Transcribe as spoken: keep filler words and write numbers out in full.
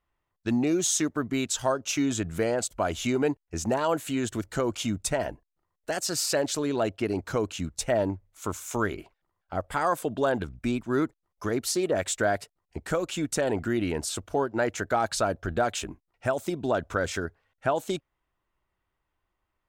The new SuperBeets Heart Chews Advanced by Human is now infused with Co Q ten. That's essentially like getting Co Q ten for free. Our powerful blend of beetroot, grapeseed extract, and Co Q ten ingredients support nitric oxide production, healthy blood pressure, healthy